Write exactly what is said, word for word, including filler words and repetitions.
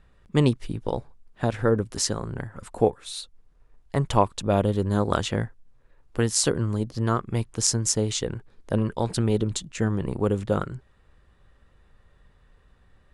Many people had heard of the cylinder, of course, and talked about it in their leisure, but it certainly did not make the sensation that an ultimatum to Germany would have done.